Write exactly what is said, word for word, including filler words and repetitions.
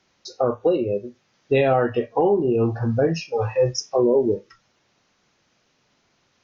are played, they are the only unconventional hands allowed.